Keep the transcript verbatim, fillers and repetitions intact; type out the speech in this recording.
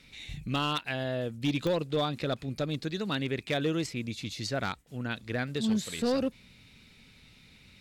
Ma eh, vi ricordo anche l'appuntamento di domani, perché alle ore sedici ci sarà una grande sorpresa. Un sor-